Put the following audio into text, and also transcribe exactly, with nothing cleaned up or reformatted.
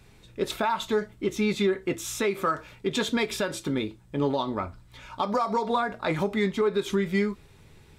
It's faster, it's easier, it's safer. It just makes sense to me in the long run. I'm Rob Robillard. I hope you enjoyed this review.